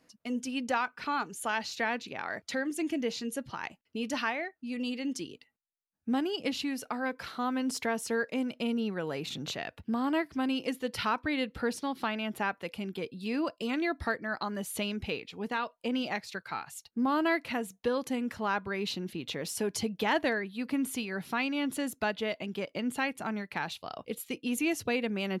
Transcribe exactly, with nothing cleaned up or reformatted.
Indeed.com slash strategy hour. Terms and conditions apply. Need to hire? You need Indeed. Money issues are a common stressor in any relationship. Monarch Money is the top-rated personal finance app that can get you and your partner on the same page without any extra cost. Monarch has built-in collaboration features, so together you can see your finances, budget, and get insights on your cash flow. It's the easiest way to manage